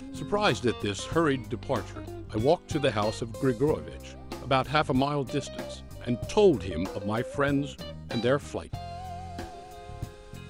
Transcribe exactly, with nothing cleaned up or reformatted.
Surprised at this hurried departure, I walked to the house of Grigorovich, about half a mile distance, and told him of my friends and their flight.